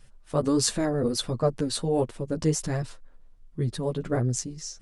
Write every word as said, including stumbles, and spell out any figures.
"For those pharaohs forgot the sword for the distaff," retorted Rameses.